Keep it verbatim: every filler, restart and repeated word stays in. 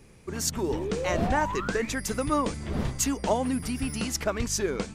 to school and Math Adventure to the Moon. Two all-new D V Ds coming soon.